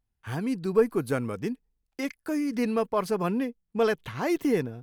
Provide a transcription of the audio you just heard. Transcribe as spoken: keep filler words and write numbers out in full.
हामी दुवैको जन्मदिन एकै दिनमा पर्छ भन्ने मलाई थाहै थिएन!